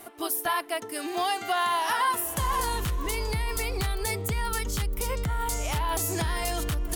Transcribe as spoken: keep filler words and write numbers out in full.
пуста, как и мой бар. Оставь меня, меня на девочек играй. Я знаю, что